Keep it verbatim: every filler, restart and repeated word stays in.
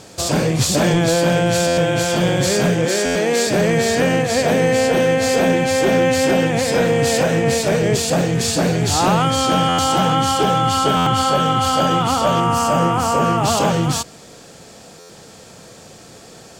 Say, say, say, say, say, say, say, say, say, say, say, say, say, say, say.